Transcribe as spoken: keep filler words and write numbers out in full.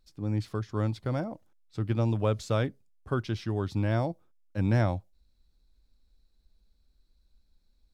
when these first runs come out. So get on the website, purchase yours now, and now